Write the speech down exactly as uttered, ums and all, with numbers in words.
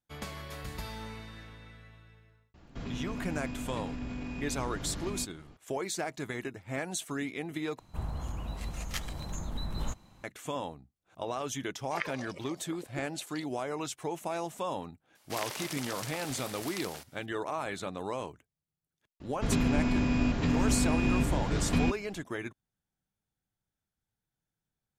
Uconnect Phone is our exclusive voice-activated hands-free in-vehicle phone. Allows you to talk on your Bluetooth hands-free wireless profile phone while keeping your hands on the wheel and your eyes on the road. Once connected, your cellular phone is fully integrated